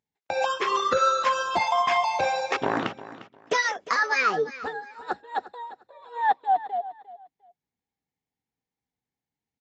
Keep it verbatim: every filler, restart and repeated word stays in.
Go away!